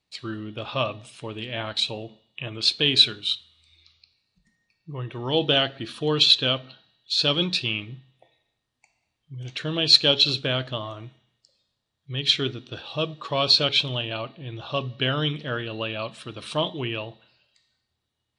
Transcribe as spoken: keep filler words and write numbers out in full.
through the hub for the axle and the spacers. I'm going to roll back before step seventeen. I'm going to turn my sketches back on. Make sure that the hub cross-section layout and the hub bearing area layout for the front wheel